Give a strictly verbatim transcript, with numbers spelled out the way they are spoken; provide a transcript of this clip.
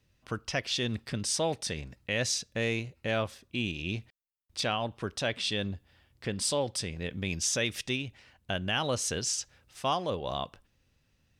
Protection Consulting, S A F E, Child Protection Consulting. It means safety, analysis, follow-up,